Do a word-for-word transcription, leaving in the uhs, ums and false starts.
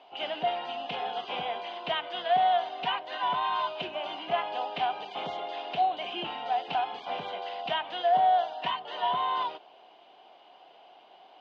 Can I make you well again? Doctor Love, Doctor Love, he ain't got no competition. Only he writes my prescription. Doctor Love, Doctor Love.